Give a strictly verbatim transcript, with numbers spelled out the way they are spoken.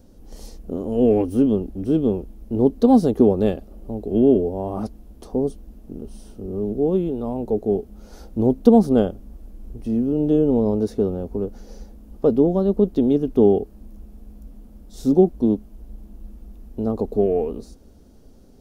おお、ずいぶん、ずいぶん乗ってますね、今日はね。なんか、おお、あっと、すごい、なんかこう、乗ってますね。自分で言うのもなんですけどね、これ、やっぱり動画でこうやって見ると、すごく、なんかこう、